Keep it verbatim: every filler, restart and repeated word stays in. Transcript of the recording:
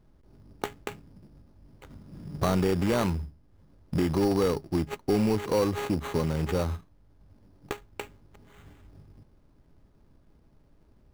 Pounded yam, they go well with almost all soup for Nigeria.